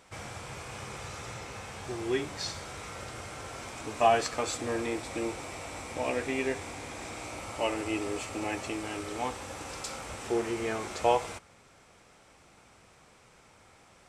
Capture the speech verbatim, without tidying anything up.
No leaks. Advised customer needs new water heater. Water heater is from nineteen ninety-one. forty gallon tall.